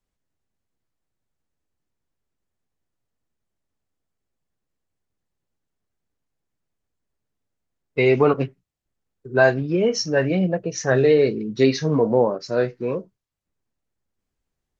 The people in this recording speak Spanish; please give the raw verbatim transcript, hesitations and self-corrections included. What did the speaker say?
Eh, bueno, es- la diez la diez es la que sale Jason Momoa, ¿sabes quién?